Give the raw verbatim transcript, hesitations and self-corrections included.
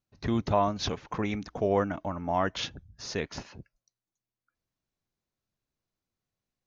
two tons of creamed corn on March sixth.